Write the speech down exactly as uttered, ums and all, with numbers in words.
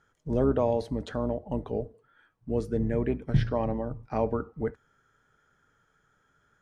Lerdahl's maternal uncle was the noted astronomer Albert Whitford.